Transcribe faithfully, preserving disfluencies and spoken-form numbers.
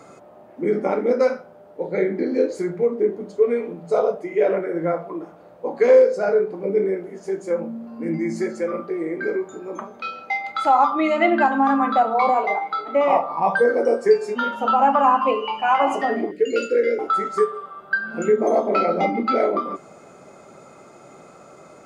మీరు దాని మీద ఒక ఇంటెలిజెన్స్ రిపోర్ట్ తెప్పించుకొని ఉంచాలా తీయాలనేది కాకుండా ఒకేసారి ఇంతమంది నేను తీసేసాను నేను తీసేసాను అంటే ఏం జరుగుతుందమ్మా? షాప్ మీదనే మీకు అనుమానం అంటారు ఓవరాల్ గా? అంటే ఆపే కదా చేసింది, బరాబర్ ఆపే కావాల్సిన ముఖ్యమంత్రి కదా తీసేది, మళ్ళీ బరాబర్ కదా అందుట్లో